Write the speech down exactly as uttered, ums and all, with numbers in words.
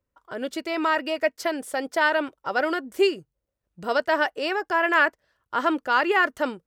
अनुचिते मार्गे गच्छन् सञ्चारम् अवरुणद्धि। भवतः एव कारणात् अहं कार्यार्थं